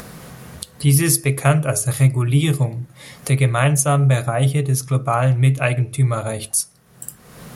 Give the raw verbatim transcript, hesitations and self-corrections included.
Dies ist bekannt als Regulierung der gemeinsamen Bereiche des globalen Miteigentümerrechts.